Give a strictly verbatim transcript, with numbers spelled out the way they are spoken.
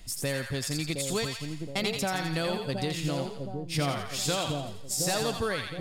therapist, and you can switch anytime, no additional charge. So celebrate